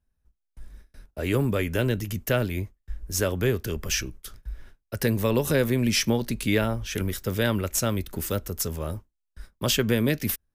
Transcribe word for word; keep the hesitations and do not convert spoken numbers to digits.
היום בעידן הדיגיטלי זה הרבה יותר פשוט. אתם כבר לא חייבים לשמור תיקייה של מכתבי המלצה מתקופת הצבא, מה שבאמת